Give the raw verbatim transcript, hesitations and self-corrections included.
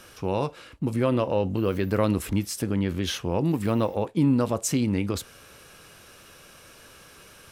Mówiono o budowie dronów, nic z tego nie wyszło. Mówiono o innowacyjnej gospodarce.